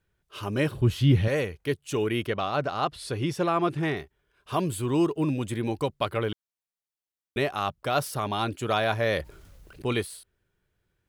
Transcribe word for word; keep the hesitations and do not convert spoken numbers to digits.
हमें खुशी है कि चोरी के बाद आप सही सलामत हैं। हम ज़रूर उन मुजरिमों को पकड़ लेंगे जिन्होंने आपका सामान चुराया है। पुलिस